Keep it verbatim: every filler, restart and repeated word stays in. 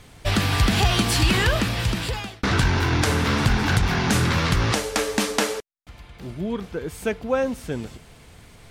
Гурт Sequencing